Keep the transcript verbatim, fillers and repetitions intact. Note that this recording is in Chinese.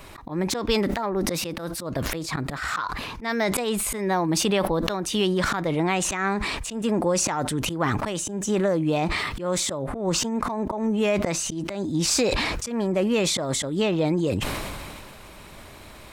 我们周边的道路这些都做得非常的好。那么这一次呢，我们系列活动七月一号的仁爱乡清境国小主题晚会星际乐园，有守护星空公约的熄灯仪式，知名的乐手守夜人演